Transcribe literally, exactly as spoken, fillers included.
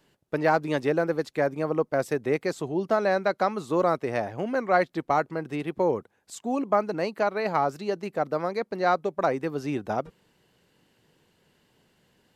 ਪੰਜਾਬ ਦੀਆਂ ਜੇਲ੍ਹਾਂ ਦੇ ਵਿੱਚ ਕੈਦੀਆਂ ਵੱਲੋਂ ਪੈਸੇ ਦੇ ਕੇ ਸਹੂਲਤਾਂ ਲੈਣ ਦਾ ਕੰਮ ਜ਼ੋਰਾਂ ਤੇ ਹੈ। ਹਿਊਮਨ ਰਾਈਟਸ ਡਿਪਾਰਟਮੈਂਟ ਦੀ ਰਿਪੋਰਟ। ਸਕੂਲ ਬੰਦ ਨਹੀਂ ਕਰ ਰਹੇ, ਹਾਜ਼ਰੀ ਅੱਧੀ ਕਰ ਦੇਵਾਂਗੇ, ਪੰਜਾਬ ਤੋਂ ਪੜ੍ਹਾਈ ਦੇ ਵਜ਼ੀਰ ਦਾ